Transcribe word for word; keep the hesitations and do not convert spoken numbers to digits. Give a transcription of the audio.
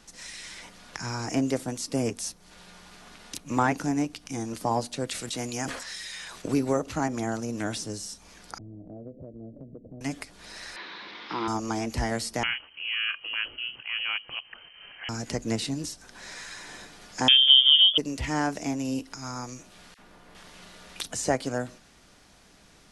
uh, in different states. My clinic in Falls Church, Virginia, we were primarily nurses. I was head nurse of the clinic. Um, my entire staff, uh, technicians. I didn't have any um, secular